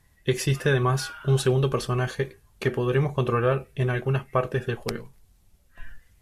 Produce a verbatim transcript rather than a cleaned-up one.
Existe además un segundo personaje que podremos controlar en algunas partes del juego.